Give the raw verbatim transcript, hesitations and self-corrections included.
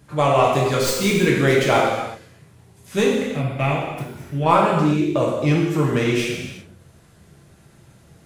about a lot of things. You know, Steve did a great job. Think about the quantity of information